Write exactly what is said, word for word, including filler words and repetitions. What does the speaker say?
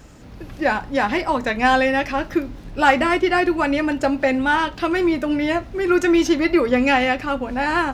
อย่าอย่าให้ออกจากงานเลยนะคะคือรายได้ที่ได้ทุกวันนี้มันจำเป็นมากถ้าไม่มีตรงนี้ไม่รู้จะมีชีวิตอยู่ยังไงอะค่ะหัวหน้า